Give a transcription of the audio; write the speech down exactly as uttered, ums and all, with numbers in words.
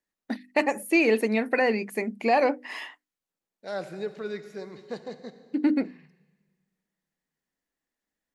Sí, el señor Fredriksen, claro. Ah, el señor Fredriksen.